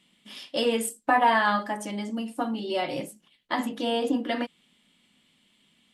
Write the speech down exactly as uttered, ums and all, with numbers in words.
Es para ocasiones muy familiares, así que simplemente